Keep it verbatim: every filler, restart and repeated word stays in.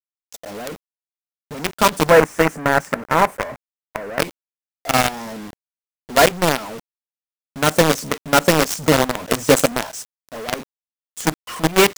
Alright? When it comes to where it says masking alpha, alright? Um, right now, nothing is nothing is going on. It's just a mess. Alright? To create